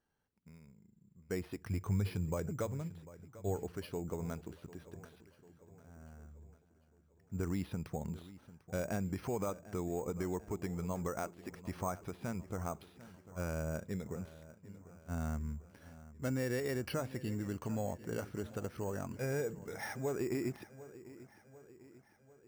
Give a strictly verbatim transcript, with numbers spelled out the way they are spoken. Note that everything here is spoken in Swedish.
basically commissioned by the government or official governmental statistics. The recent ones. Uh, and before that, they were, they were putting the number at sixty-five percent perhaps uh, immigrants. Um, Men är det, är det trafficking du vill komma åt? Det är därför du ställer frågan. Uh, well, it, it's